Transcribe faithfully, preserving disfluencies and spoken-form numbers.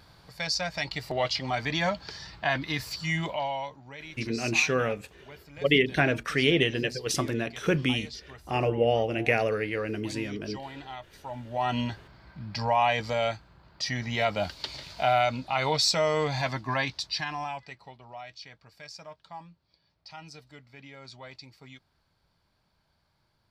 Professor, thank you for watching my video. Um, if you are ready to even unsure of what he had kind of created and if it was something that could be on a wall in a gallery or in a museum. And join up from one driver to the other. Um, I also have a great channel out there called the rideshare professor dot com. Tons of good videos waiting for you.